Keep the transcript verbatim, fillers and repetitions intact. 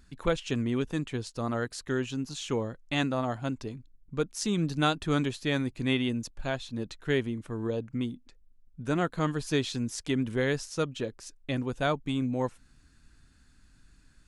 He questioned me with interest on our excursions ashore and on our hunting, but seemed not to understand the Canadian's passionate craving for red meat. Then our conversation skimmed various subjects, and without being more